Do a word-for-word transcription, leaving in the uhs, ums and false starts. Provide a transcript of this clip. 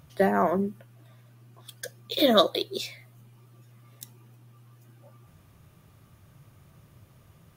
down to Italy.